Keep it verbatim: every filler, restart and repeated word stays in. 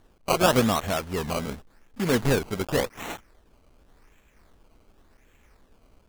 I'd rather not have your money. You may pay for the course.